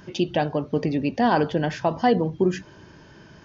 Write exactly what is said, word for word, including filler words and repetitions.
চিত্রাঙ্কন প্রতিযোগিতা, আলোচনা সভা এবং পুরস্কার